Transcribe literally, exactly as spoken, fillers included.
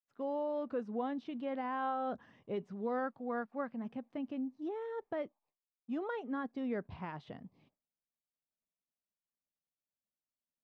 school because once you get out, it's work, work, work. And I kept thinking, yeah, but you might not do your passion.